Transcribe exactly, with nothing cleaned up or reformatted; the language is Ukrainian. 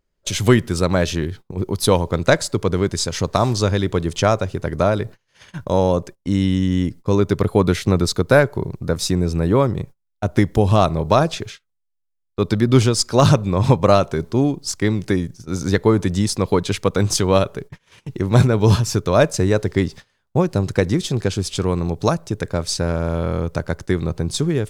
чи ж вийти за межі у цього контексту, подивитися, що там взагалі по дівчатах і так далі. От, і коли ти приходиш на дискотеку, де всі незнайомі, а ти погано бачиш, то тобі дуже складно обрати ту, з ким ти, з якою ти дійсно хочеш потанцювати. І в мене була ситуація, я такий, ой, там така дівчинка щось в червоному платті, така вся так активно танцює,